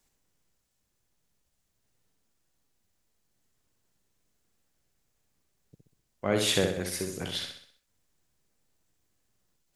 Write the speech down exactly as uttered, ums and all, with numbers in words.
Vay şerefsizler.